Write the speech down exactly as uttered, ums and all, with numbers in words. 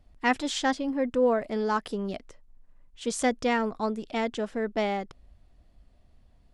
After shutting her door and locking it, she sat down on the edge of her bed.